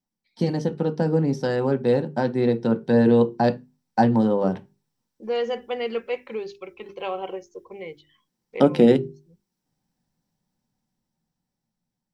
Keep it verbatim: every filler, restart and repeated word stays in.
¿Quién es el protagonista de Volver al director Pedro Al- Almodóvar? Debe ser Penélope Cruz porque él trabaja resto con ella. Pero Ok, bueno, no sé.